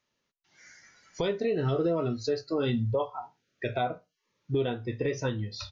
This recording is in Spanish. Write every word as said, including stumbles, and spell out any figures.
Fue entrenador de baloncesto en Doha, Catar, durante tres años.